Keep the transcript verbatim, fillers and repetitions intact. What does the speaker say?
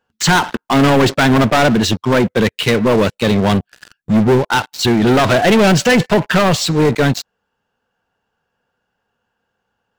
Tap, I don't always bang on about it, but it's a great bit of kit, well worth getting one. You will absolutely love it. Anyway, on today's podcast, we're going to